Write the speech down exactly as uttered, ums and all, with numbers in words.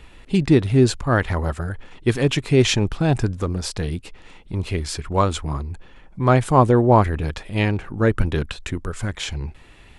He did his part, however. If education planted the mistake, in case it was one, my father watered it and ripened it to perfection.